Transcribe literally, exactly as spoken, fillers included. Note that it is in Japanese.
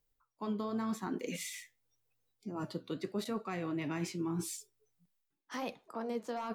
近藤直さんです。ではちょっと自己紹介をお願いします。はい、こんにちは。